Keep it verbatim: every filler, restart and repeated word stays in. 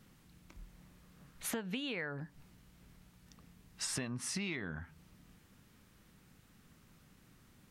Severe. Sincere.